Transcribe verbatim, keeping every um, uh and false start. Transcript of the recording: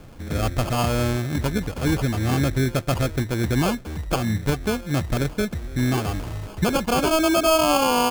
hasta un poquito, adicional, no necesitas pasarte un poquito más, tampoco nos parece nada más. ¡Vamos para nada, no, no, no!